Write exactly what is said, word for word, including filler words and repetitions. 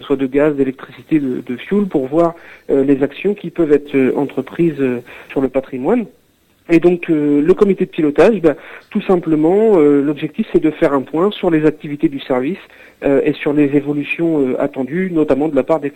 soit de gaz, d'électricité, de, de fioul, pour voir euh, les actions qui peuvent être euh, entreprises euh, sur le patrimoine. Et donc euh, le comité de pilotage, bah, tout simplement, euh, l'objectif c'est de faire un point sur les activités du service euh, et sur les évolutions euh, attendues, notamment de la part des